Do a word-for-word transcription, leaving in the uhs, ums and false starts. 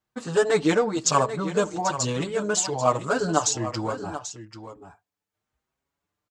d anagraw yettṛebbi udabu azzayri ama s uɣerbaz neɣ s leǧwamaɛ.